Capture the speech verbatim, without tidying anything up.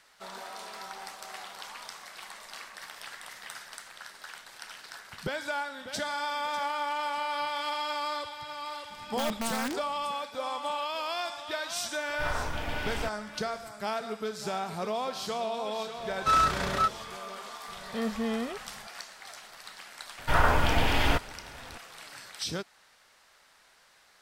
بزن کف مرتضی داماد گشته، بزن کف قلب زهرا شاد گشته. چه